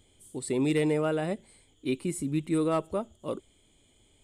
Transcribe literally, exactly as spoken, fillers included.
वो सेम ही रहने वाला है, एक ही सीबीटी होगा आपका और